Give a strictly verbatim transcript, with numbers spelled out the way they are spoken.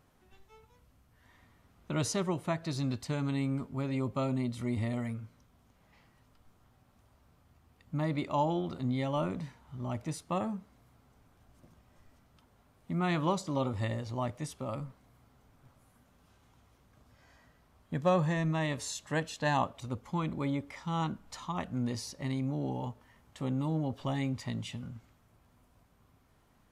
There are several factors in determining whether your bow needs rehairing. It may be old and yellowed, like this bow. You may have lost a lot of hairs, like this bow. Your bow hair may have stretched out to the point where you can't tighten this anymore to a normal playing tension.